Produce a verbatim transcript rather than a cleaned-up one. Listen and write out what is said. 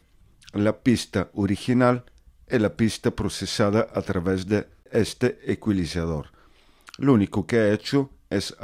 la pista original e la pista procesada a través de este ecualizador. Lo único que he hecho es